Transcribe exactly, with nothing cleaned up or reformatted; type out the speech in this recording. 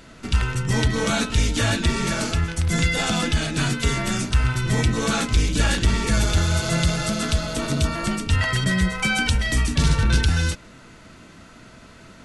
Mungu akijalia tutaonana tena, Mungu akijalia.